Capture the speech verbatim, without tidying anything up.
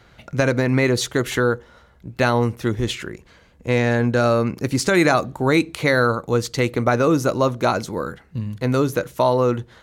that have been made of Scripture down through history. And um, if you study it out, great care was taken by those that loved God's Word mm. and those that followed